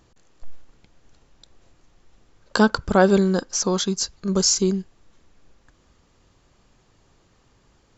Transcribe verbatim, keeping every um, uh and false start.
как правильно сложить бассейн